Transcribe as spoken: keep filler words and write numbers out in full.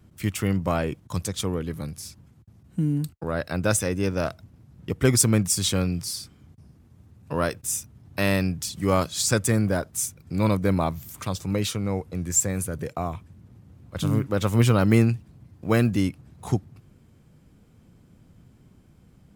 filtering by contextual relevance, hmm. right? And that's the idea that you're playing with so many decisions, right? And you are certain that none of them are transformational in the sense that they are. By, transform- mm. by transformation, I mean when they cook